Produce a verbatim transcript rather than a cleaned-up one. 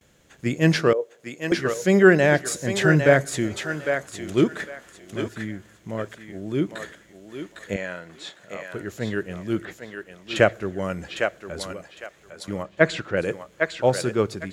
The intro, the intro, put your finger in Acts and turn back to turn back to Luke, Matthew, Mark, Luke, and uh, put your finger in Luke, chapter one, chapter as well. If you want extra credit, also go to the